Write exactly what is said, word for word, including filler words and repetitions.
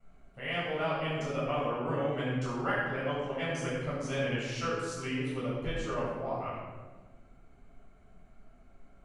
ambled out into the other room, and directly Uncle Emslick comes in in his shirt sleeves with a pitcher of water.